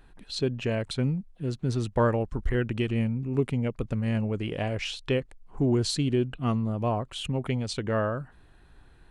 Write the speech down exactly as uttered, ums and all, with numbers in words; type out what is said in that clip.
said Jackson, as Missus Bartle prepared to get in, looking up at the man with the ash stick, who was seated on the box, smoking a cigar.